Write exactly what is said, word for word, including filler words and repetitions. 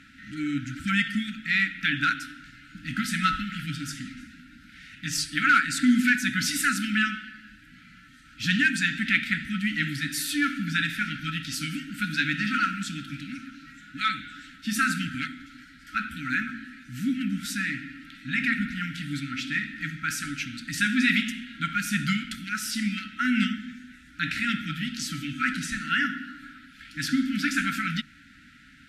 de, du premier cours est telle date, et que c'est maintenant qu'il faut s'inscrire. Et, et voilà, et ce que vous faites, c'est que si ça se vend bien, génial, vous n'avez plus qu'à créer le produit, et vous êtes sûr que vous allez faire un produit qui se vend, en fait vous avez déjà l'argent sur votre compte en banque. Waouh! Si ça ne se vend pas, pas de problème, vous remboursez les quelques clients qui vous ont acheté, et vous passez à autre chose. Et ça vous évite de passer deux, trois, six mois, un an à créer un produit qui ne se vend pas et qui ne sert à rien. Est-ce que vous pensez que ça peut faire le